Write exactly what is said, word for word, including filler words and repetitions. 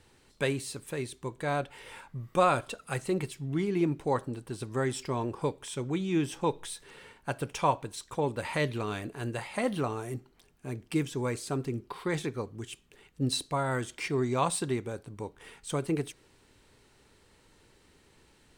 base a Facebook ad, but I think it's really important that there's a very strong hook. So we use hooks at the top. It's called the headline, and the headline uh, gives away something critical, which inspires curiosity about the book. So I think it's